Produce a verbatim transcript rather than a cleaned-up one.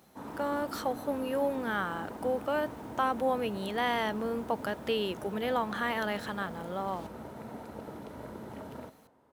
ก็เขาคงยุ่งอะกูก็ตาบวมอย่างนี้แหละมึงปกติกูไม่ได้ร้องไห้อะไรขนาดนั้นหรอก